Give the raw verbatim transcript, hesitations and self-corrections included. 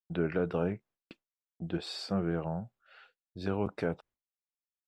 de Ladrec de Saint-Véran, zéro quatre,